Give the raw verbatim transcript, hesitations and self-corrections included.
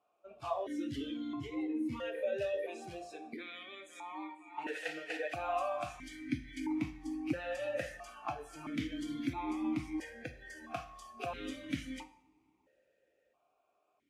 Jeden Mal Verlauf ist missing kurz. Alles immer wieder Chaos. Alles immer wieder Chaos.